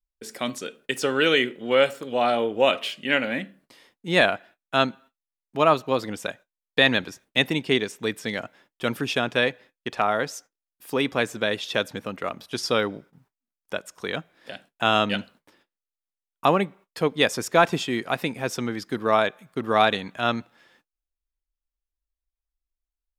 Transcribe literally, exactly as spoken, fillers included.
this concert. It's a really worthwhile watch. You know what I mean? Yeah. Um, what I was what I was going to say. Band members: Anthony Kiedis, lead singer; John Frusciante, guitarist; Flea plays the bass; Chad Smith on drums. Just so that's clear. Yeah. Um, yeah. I want to talk. Yeah. So Scar Tissue, I think, has some of his good write, good writing. Um,